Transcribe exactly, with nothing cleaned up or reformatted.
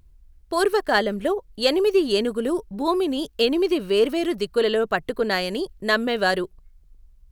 పూర్వకాలంలో, ఎనిమిది ఏనుగులు భూమిని ఎనిమిది వేర్వేరు దిక్కులలో పట్టుకున్నాయని నమ్మేవారు.